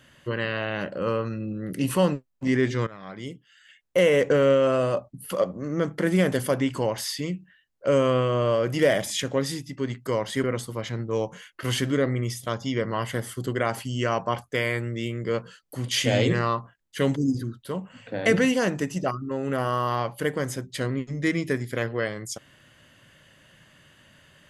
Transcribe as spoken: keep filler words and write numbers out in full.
ehm, i fondi regionali e eh, fa- m- praticamente fa dei corsi eh, diversi, cioè qualsiasi tipo di corsi. Io però sto facendo procedure amministrative, ma c'è fotografia, bartending, Ok, cucina, c'è un po' di tutto. E ok. praticamente ti danno una frequenza, cioè un'indennità di frequenza